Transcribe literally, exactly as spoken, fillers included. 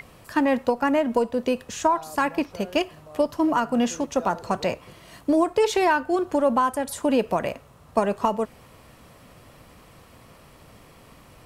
খানের দোকানের বৈদ্যুতিক শর্ট সার্কিট থেকে প্রথম আগুনের সূত্রপাত ঘটে। মুহূর্তে সেই আগুন পুরো বাজার ছড়িয়ে পড়ে। পরে খবর